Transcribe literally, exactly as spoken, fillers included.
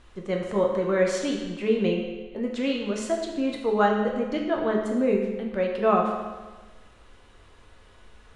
The Dim thought they were asleep and dreaming, and the dream was such a beautiful one that they did not want to move and break it off.